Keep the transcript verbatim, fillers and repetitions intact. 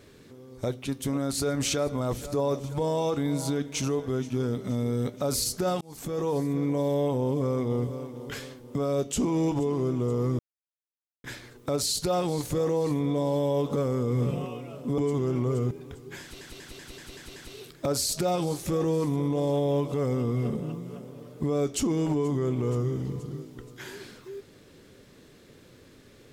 هرکی تونست امشب هفتاد بار این ذکر رو بگه استغفر الله و اتوب الیه، استغفر الله و الیه، استغفر الله و اتوب الیه.